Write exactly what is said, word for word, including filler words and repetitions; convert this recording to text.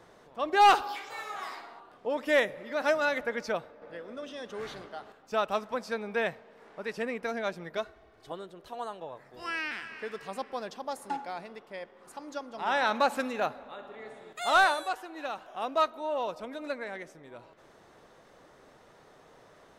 덤벼! 오케이, 이건 할만하겠다, 그쵸? 네, 운동신경 좋으시니까. 자, 다섯 번 치셨는데 어떻게 재능 있다고 생각하십니까? 저는 좀 타고난 것 같고. 그래도 다섯 번을 쳐봤으니까 핸디캡 삼 점 정도. 아예 안 받습니다. 아, 드리겠습니다. 아예 안 받습니다. 안 받고 정정당당히 하겠습니다.